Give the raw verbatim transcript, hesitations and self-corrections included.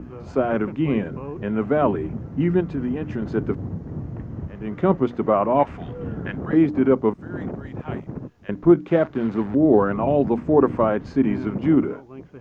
side of Gien in the valley, even to the entrance at the and encompassed about Awful, and raised it up a very great height, and put captains of war in all the fortified cities of Judah.